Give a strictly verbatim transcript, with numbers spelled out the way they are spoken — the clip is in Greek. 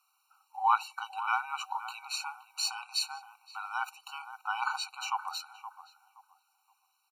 Ο αρχικαγκελάριος κοκκίνησε, ξέλισε, μπερδεύτηκε, τα έχασε και σώπασε.